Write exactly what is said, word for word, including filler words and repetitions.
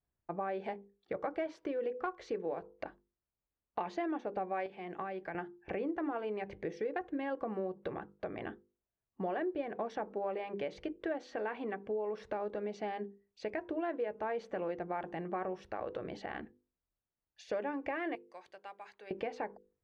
vaihe, joka kesti yli kaksi vuotta. Asemasotavaiheen aikana rintamalinjat pysyivät melko muuttumattomina, molempien osapuolien keskittyessä lähinnä puolustautumiseen sekä tulevia taisteluita varten varustautumiseen. Sodan käännekohta tapahtui kesäkuussa